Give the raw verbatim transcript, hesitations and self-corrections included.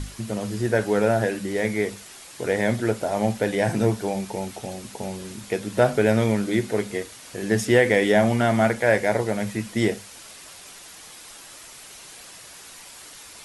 No sé si te acuerdas el día que, por ejemplo, estábamos peleando con, con, con, con, que tú estabas peleando con Luis porque él decía que había una marca de carro que no existía.